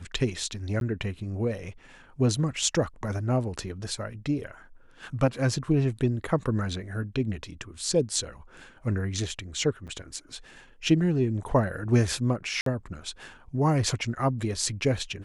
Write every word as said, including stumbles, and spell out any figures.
of taste in the undertaking way, was much struck by the novelty of this idea, but as it would have been compromising her dignity to have said so, under existing circumstances, she merely inquired, with much sharpness, why such an obvious suggestion